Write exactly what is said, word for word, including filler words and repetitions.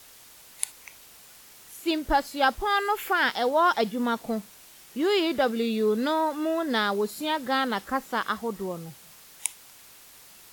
Simpasua no fa ewo adwumako U E W no mu na wosua Ghana kasa ahodo no.